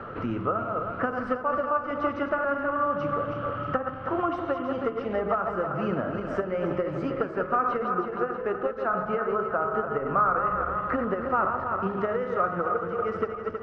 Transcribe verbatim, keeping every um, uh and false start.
Tibă, ca să se poate face cercetarea arheologică. Dar cum își permite cineva să vină, să ne interzică să facem lucrări pe tot șantierul ăsta atât de mare, când de fapt interesul arheologic este